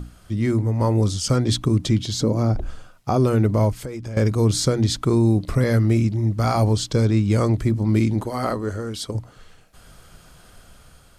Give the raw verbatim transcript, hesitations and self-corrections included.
You, my mom was a Sunday school teacher, so I, I learned about faith. I had to go to Sunday school, prayer meeting, Bible study, young people meeting, choir rehearsal.